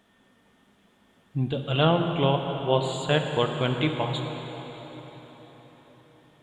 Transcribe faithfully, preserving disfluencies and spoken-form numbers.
The alarm clock was set for twenty past.